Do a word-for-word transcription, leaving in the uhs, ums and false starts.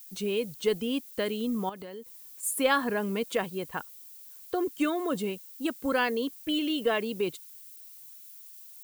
मुझे जदीद तरीन मॉडल स्याह रंग में चाहिए था। तुम क्यों मुझे ये पुरानी पीली गाड़ी बेच